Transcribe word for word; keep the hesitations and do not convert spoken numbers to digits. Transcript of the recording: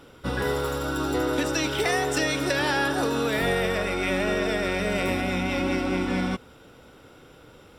'Cause they can't take that away.